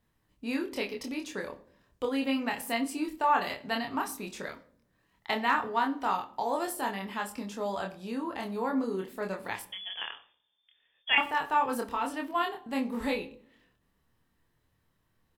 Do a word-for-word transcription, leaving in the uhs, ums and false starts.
You take it to be true, believing that since you thought it, then it must be true. And that one thought all of a sudden has control of you and your mood for the rest of the day. If that thought was a positive one, then great.